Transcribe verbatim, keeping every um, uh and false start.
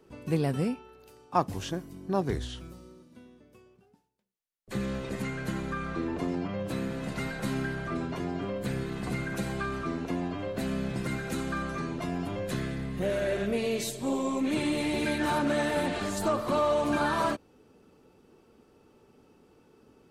Δηλαδή? Άκουσε να δεις. Εμείς που μείναμε στο χώμα.